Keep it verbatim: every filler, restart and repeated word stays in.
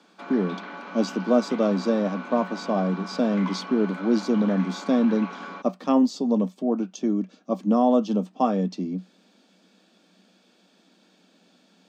Spirit, as the blessed Isaiah had prophesied, saying, the spirit of wisdom and understanding, of counsel and of fortitude, of knowledge and of piety,